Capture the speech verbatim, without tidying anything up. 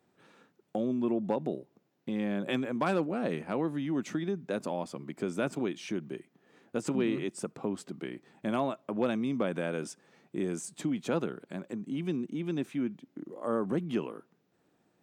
own little bubble. And, and and by the way, however you were treated, that's awesome because that's the way it should be. That's the way mm-hmm. it's supposed to be. And all what I mean by that is is to each other. And and even even if you are a regular,